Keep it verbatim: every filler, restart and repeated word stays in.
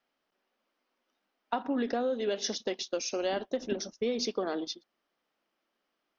Ha publicado diversos textos sobre arte, filosofía y psicoanálisis.